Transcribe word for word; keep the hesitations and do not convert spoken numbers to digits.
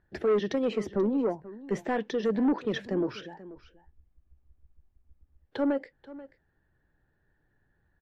Twoje życzenie się spełniło, wystarczy, że dmuchniesz w te muszle. Tomek